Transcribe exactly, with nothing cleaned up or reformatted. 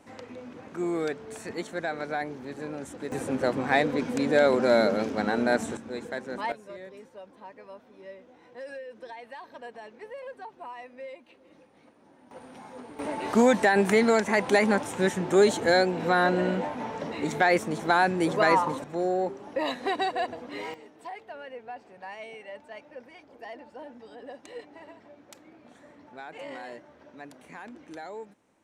Gut, ich würde aber sagen, wir sehen uns spätestens auf dem Heimweg wieder oder irgendwann anders. Ich weiß, was mein passiert. Gott, drehst du am Tag aber viel. Drei Sachen und dann, wir sehen uns auf dem Heimweg. Gut, dann sehen wir uns halt gleich noch zwischendurch irgendwann. Ich weiß nicht wann, ich wow. weiß nicht wo. Zeig doch mal den Waschel. Nein, der zeigt nur sich seine Sonnenbrille. Warte mal, man kann glauben...